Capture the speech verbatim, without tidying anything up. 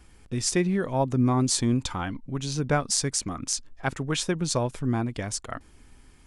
They stayed here all the monsoon time, which is about six months, after which they resolved for Madagascar.